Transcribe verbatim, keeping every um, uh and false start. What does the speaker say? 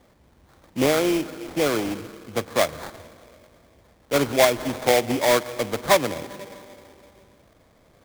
Mary carried the Christ. That is why she's called the Ark of the Covenant.